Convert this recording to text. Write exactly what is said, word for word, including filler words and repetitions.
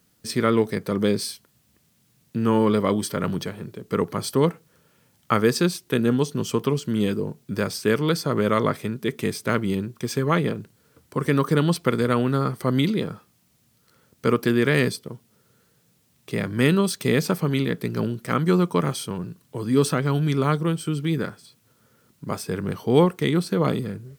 decir algo que tal vez no le va a gustar a mucha gente. Pero pastor, a veces tenemos nosotros miedo de hacerle saber a la gente que está bien que se vayan, porque no queremos perder a una familia. Pero te diré esto, que a menos que esa familia tenga un cambio de corazón o Dios haga un milagro en sus vidas, va a ser mejor que ellos se vayan